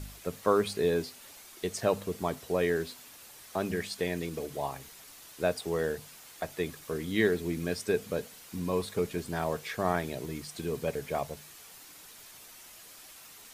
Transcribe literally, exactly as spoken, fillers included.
The first is it's helped with my players understanding the why. That's where I think for years we missed it, but most coaches now are trying at least to do a better job of